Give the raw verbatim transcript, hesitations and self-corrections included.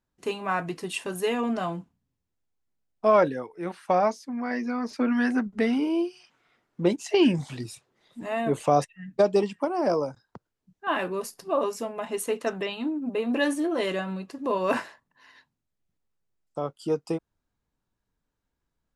Tem o hábito de fazer ou não? Olha, eu faço, mas é uma sobremesa bem, bem simples. É, o Eu que faço brigadeiro de panela. ah, é gostoso, uma receita bem bem brasileira, muito boa. Só que eu tenho